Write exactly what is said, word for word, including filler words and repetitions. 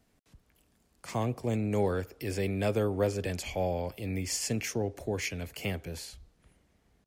Conklin North is another residence hall in the central portion of campus.